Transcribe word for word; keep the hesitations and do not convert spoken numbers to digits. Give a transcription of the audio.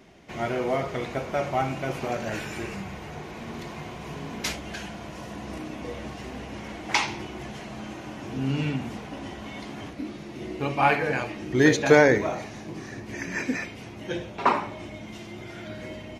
अरे वाह, कलकत्ता पान का स्वाद आइसक्रीम। तो आ गए आप, प्लीज ट्राई।